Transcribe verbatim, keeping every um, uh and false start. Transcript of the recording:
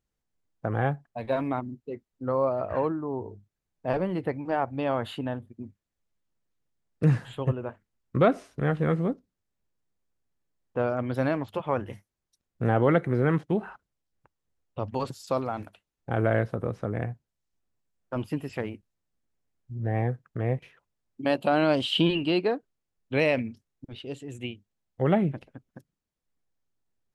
تمام. اجمع من تك اللي هو اقول له اعمل لي تجميعة ب مية وعشرين الف جنيه الشغل ده. بس مية وعشرين ألف بس؟ ده ميزانية مفتوحة ولا ايه؟ أنا بقول لك الميزانية مفتوح. طب بص، صلي على النبي. على يا ساتر والسلام. خمسين تسعين. تمام ماشي. مية وتمنية وعشرين جيجا رام، مش اس اس دي. قليل.